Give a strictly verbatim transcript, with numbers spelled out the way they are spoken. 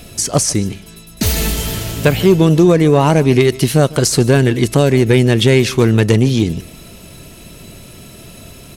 الصيني. ترحيب دولي وعربي لاتفاق السودان الإطاري بين الجيش والمدنيين.